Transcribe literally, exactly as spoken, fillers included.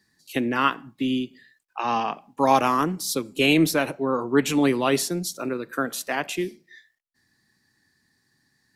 cannot be uh, brought on. So games that were originally licensed under the current statute